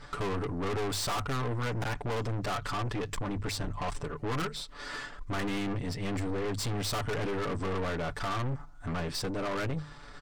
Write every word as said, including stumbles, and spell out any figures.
code ROTOSOCCER over at mack weldon dot com to get twenty percent off their orders. My name is Andrew Laird, Senior Soccer Editor of RotoWire dot com. I might have said that already.